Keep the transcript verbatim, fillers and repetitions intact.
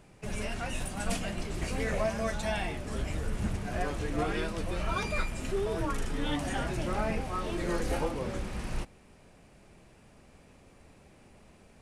Here, one more time. I got two more. Try.